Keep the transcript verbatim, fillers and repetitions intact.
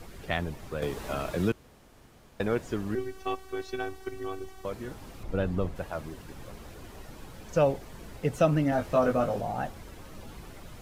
canon play. Uh, and I know it's a really tough question. I'm putting you on the spot here, but I'd love to have you. So, it's something I've thought about a lot.